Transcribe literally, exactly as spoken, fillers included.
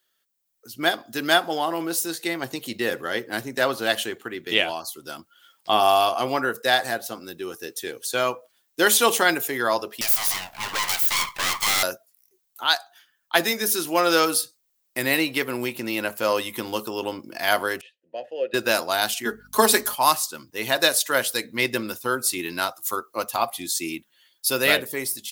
Was Matt, did Matt Milano miss this game? I think he did, right? And I think that was actually a pretty big yeah. loss for them. Uh, I wonder if that had something to do with it too. So they're still trying to figure all the pieces out. Uh, I, I think this is one of those, in any given week in the N F L, you can look a little average. Buffalo did that last year. Of course, it cost them. They had that stretch that made them the third seed and not the first, uh, top two seed. So they right. had to face the